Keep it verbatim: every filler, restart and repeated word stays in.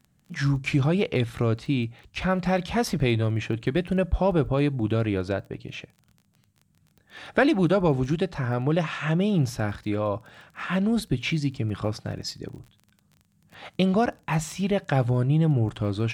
جوکی‌های افراطی کمتر کسی پیدا می‌شد که بتونه پا به پای بودا ریاضت بکشه. ولی بودا با وجود تحمل همه این سختی‌ها هنوز به چیزی که می‌خواست نرسیده بود. انگار اسیر قوانین مرتضی